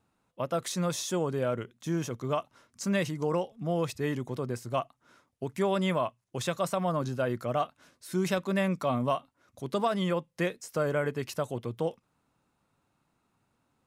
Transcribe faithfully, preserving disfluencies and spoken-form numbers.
私の師匠である住職が常日頃申していることですが、お経にはお釈迦様の時代から数百年間は言葉によって伝えられてきたことと、